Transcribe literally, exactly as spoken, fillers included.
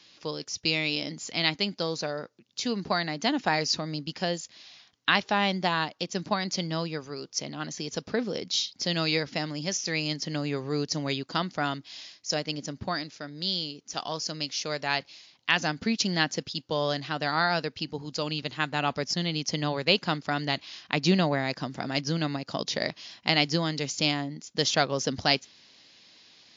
full experience. And I think those are two important identifiers for me, because I find that it's important to know your roots. And honestly, it's a privilege to know your family history and to know your roots and where you come from. So I think it's important for me to also make sure that as I'm preaching that to people, and how there are other people who don't even have that opportunity to know where they come from, that I do know where I come from. I do know my culture, and I do understand the struggles and plights.